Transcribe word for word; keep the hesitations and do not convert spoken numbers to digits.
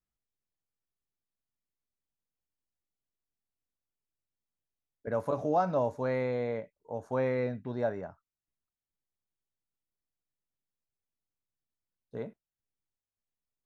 ¿Pero fue jugando o fue, o fue en tu día a día? ¿Sí?